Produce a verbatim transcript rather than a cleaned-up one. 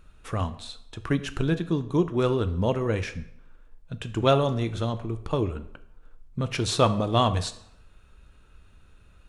France, to preach political goodwill and moderation, and to dwell on the example of Poland, much as some alarmist